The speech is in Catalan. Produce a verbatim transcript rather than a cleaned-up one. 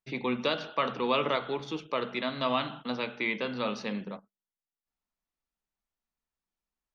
Dificultats per trobar els recursos per tirar endavant les activitats del centre.